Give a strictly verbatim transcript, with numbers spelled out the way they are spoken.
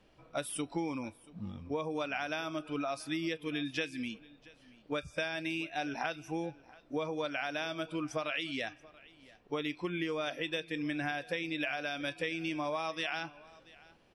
السكون وهو العلامة الأصلية للجزم، والثاني الحذف وهو العلامة الفرعية. ولكل واحدة من هاتين العلامتين مواضع